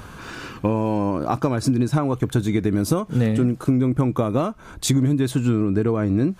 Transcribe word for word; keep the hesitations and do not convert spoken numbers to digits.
어, 아까 말씀드린 사항과 겹쳐지게 되면서 네. 좀 긍정평가가 지금 현재 수준으로 내려와 있는